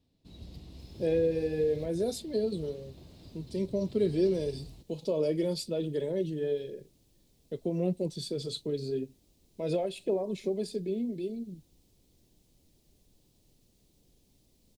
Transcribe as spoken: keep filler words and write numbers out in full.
É, mas é assim mesmo, é, não tem como prever, né? Porto Alegre é uma cidade grande, é, é comum acontecer essas coisas aí. Mas eu acho que lá no show vai ser bem, bem.